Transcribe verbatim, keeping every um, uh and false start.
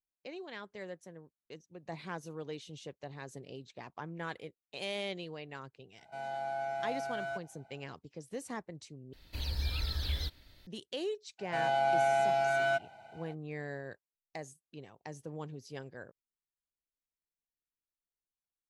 anyone out there that's in a, it's, that has a relationship that has an age gap, I'm not in any way knocking it. I just want to point something out because this happened to me. The age gap is sexy when you're as, you know, as the one who's younger.